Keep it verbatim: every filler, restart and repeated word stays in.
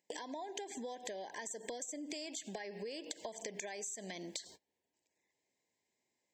The amount of water as a percentage by weight of the dry cement.